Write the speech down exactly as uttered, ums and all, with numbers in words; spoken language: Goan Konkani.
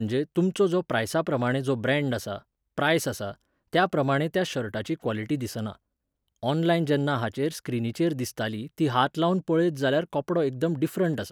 म्हणजे तुमचो जो प्रायसा प्रमाणें जो ब्रँड आसा, प्रायस आसा, त्या प्रमाणें त्या शर्टाची क्वॉलिटी दिसना. ऑनलायन जेन्ना हाचेर स्क्रिनीचेर दिसताली ती हात लावन पळयत जाल्यार कपडो एकदम डिफरंट आसा.